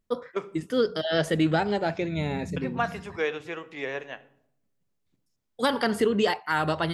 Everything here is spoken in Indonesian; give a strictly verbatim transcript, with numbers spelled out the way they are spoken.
Itu uh, sedih banget akhirnya. Sedih. Berarti mati juga itu si Rudy akhirnya. Bukan bukan si Rudy, uh, bapaknya